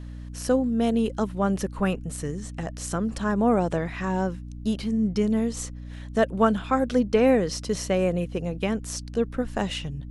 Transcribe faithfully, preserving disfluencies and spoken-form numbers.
So many of one's acquaintances at some time or other have eaten dinners that one hardly dares to say anything against the profession.